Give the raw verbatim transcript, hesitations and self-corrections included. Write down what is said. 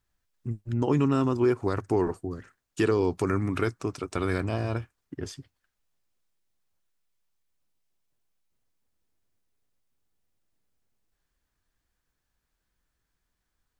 No, y no nada más voy a jugar por jugar. Quiero ponerme un reto, tratar de ganar y así.